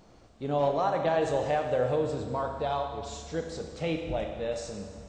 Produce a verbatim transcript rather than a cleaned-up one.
You know, a lot of guys will have their hoses marked out with strips of tape like this, and